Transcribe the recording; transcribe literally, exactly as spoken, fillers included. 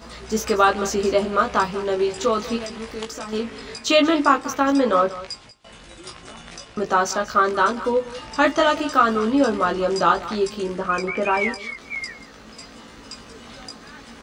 जिसके बाद मसीही रहनुमा ताहिर नवीर चौधरी एडवोकेट साहिब चेयरमैन पाकिस्तान में नॉर्थ मुतासरा खानदान को हर तरह की कानूनी और माली अमदाद की यकीन दहानी कराई।